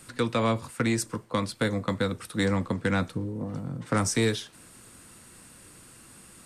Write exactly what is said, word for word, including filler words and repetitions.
Porque ele estava a referir-se porque quando se pega um campeão português num campeonato uh, francês,